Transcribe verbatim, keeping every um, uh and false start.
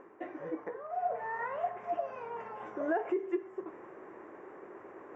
Look at this.